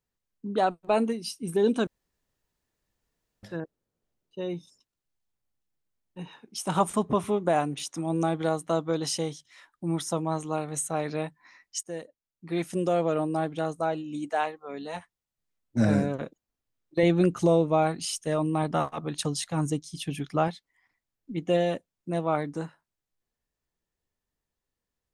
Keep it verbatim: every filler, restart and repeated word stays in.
Ya ben de işte izledim tabii. Eee, şey eh, işte Hufflepuff'u beğenmiştim. Onlar biraz daha böyle şey umursamazlar vesaire. İşte Gryffindor var. Onlar biraz daha lider böyle. Evet. Eee, Ravenclaw var. İşte onlar daha böyle çalışkan, zeki çocuklar. Bir de ne vardı?